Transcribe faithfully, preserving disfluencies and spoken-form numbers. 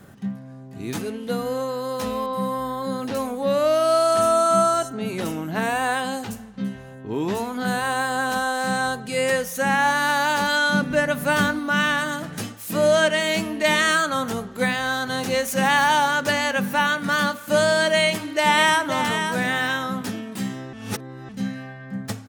If the Lord don't want me on high, on high, I guess I better find my footing down on the ground. I guess I better find my footing down on the ground.